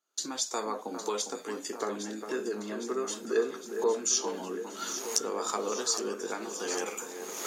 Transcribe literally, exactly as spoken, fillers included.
La misma estaba compuesta principalmente de miembros del Komsomol, trabajadores y veteranos de guerra.